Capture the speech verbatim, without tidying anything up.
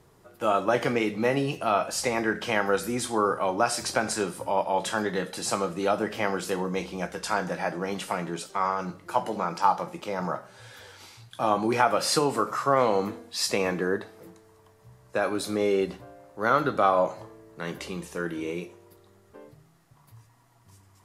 Uh, Leica made many uh, standard cameras. These were a less expensive uh, alternative to some of the other cameras they were making at the time that had rangefinders on coupled on top of the camera. Um, we have a silver chrome standard that was made around about nineteen thirty-eight.